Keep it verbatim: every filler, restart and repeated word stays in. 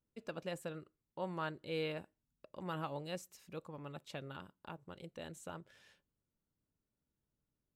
av att läsa den om man, är, om man har ångest, för då kommer man att känna att man inte är ensam.